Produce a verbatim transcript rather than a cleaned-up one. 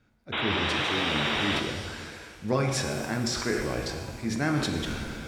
According to Julian Wikipedia, writer and scriptwriter, he's an amateur magician